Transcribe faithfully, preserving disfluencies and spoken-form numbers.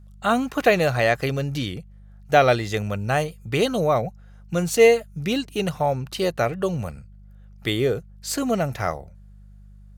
आं फोथायनो हायाखैमोन दि दालालिजों मोन्नाय बे न'आव मोनसे बिल्ट-इन ह'म थिएटार दंमोन। बेयो सोमोनांथाव!